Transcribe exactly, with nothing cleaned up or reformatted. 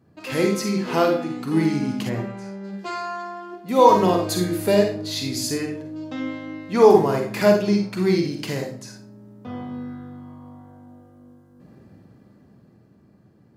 Katie hugged the greedy cat. You're not too fat, she said. You're my cuddly greedy cat.